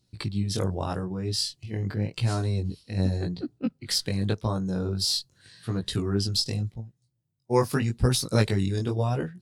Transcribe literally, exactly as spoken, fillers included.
we could use our waterways here in Grant County and, and expand upon those from a tourism standpoint? Or for you personally, like, are you into water?